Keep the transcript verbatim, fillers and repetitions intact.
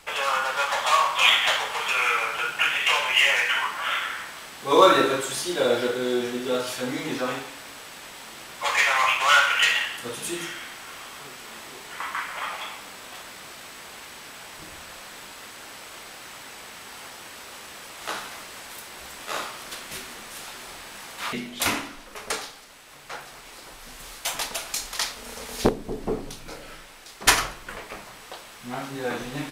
Ouais, ouais, il n'y a pas de souci, là, je, euh, je vais dire à Tiffany et j'arrive. Ok, ça marche, ouais, à tout de suite. À tout de suite. Ouais, il est génial.